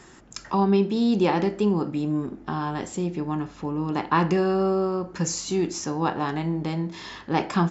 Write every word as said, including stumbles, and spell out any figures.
or maybe the other thing would be mm uh let's say if you want to follow like other pursuits or what lah then then like